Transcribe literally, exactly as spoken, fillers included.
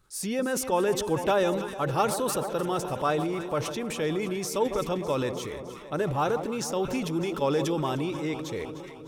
Cms college Kottayam અઢારસો સત્તરમાં સ્થપાયેલી પશ્ચિમ શૈલીની સૌપ્રથમ કોલેજ છે અને ભારતની સૌથી જૂની કોલેજોમાંની એક છે.